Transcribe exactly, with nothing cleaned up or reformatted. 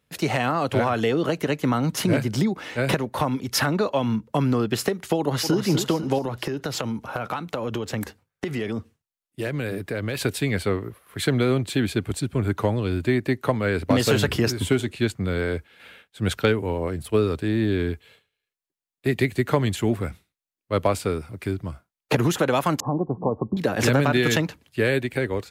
herre, og du ja. har lavet rigtig, rigtig mange ting ja. i dit liv. Ja. Kan du komme i tanke om, om noget bestemt, hvor du har siddet i en stund, hvor du har kedet dig, som har ramt dig, og du har tænkt, det virkede? Ja, men der er masser af ting. Altså, for eksempel lavede en tv-serie på et tidspunkt, der hed Kongeriget. Det, det kom altså bare... Med Søs og Kirsten. Søs og Kirsten, øh, som jeg skrev og instruerede, og det, øh, det, det, det kom i en sofa, hvor jeg bare sad og kedede mig. Kan du huske, hvad det var for en tanke, der strøg forbi dig? Altså, Jamen, hvad var det, det, du tænkte? Ja, det kan jeg godt.